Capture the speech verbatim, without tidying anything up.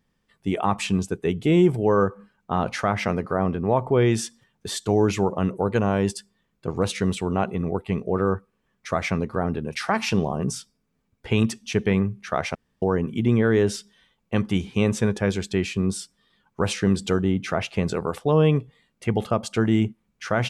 The options that they gave were uh, trash on the ground and walkways, the stores were unorganized, the restrooms were not in working order, trash on the ground in attraction lines, paint chipping, trash on the floor in eating areas, empty hand sanitizer stations, restrooms dirty, trash cans overflowing, tabletops dirty, trash